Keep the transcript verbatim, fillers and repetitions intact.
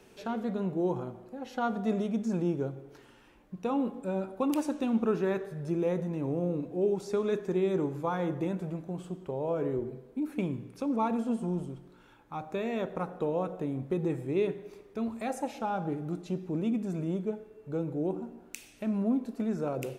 Chave gangorra é a chave de liga e desliga. Então, quando você tem um projeto de L E D neon ou o seu letreiro vai dentro de um consultório, enfim, são vários os usos, até para totem, P D V. Então, essa chave do tipo liga e desliga, gangorra, é muito utilizada.